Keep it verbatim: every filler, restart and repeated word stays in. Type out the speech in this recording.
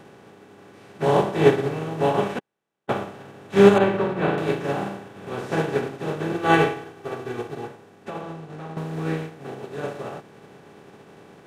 bỏ tiền bỏ sức, chưa ai công nhận gì cả, và xây dựng cho đến nay là được một trăm năm mươi bộ gia phả.